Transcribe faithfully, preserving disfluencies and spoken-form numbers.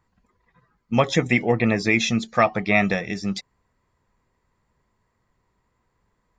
Much of the organization's propaganda is intended